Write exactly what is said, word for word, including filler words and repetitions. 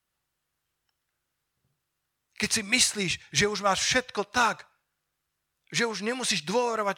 Keď si myslíš, že už máš všetko tak, že už nemusíš dôverovať